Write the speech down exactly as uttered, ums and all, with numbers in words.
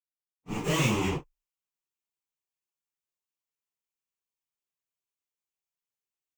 Entende?